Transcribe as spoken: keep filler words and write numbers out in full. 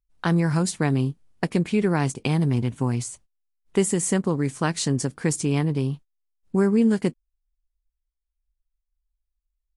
I'm your host Remy, a computerized animated voice. This is Simple Reflections of Christianity, where we look at